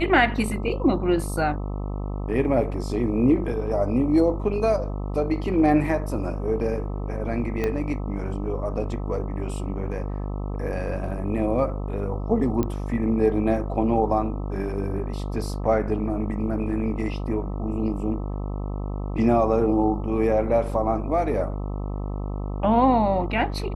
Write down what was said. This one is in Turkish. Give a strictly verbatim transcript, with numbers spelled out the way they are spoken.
merkezi değil mi burası? Şehir merkezi. New, yani New York'un da tabii ki Manhattan'ı. Öyle herhangi bir yerine gitmiyoruz. Bir adacık var biliyorsun böyle e, ne o? E, Hollywood filmlerine konu olan e, işte Spider-Man bilmem nenin geçtiği o uzun uzun binaların olduğu yerler falan var ya. Oo, gerçekten.